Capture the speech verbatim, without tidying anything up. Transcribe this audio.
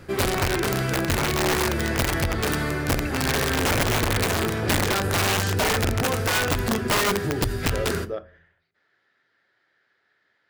Já faz tempo, tanto tempo.